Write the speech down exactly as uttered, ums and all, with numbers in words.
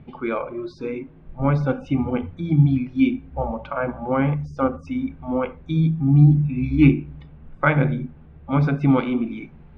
Creole, you say moins senti moins humilié. One more time, moins senti moins humilié. Finally, moins senti moins humilié.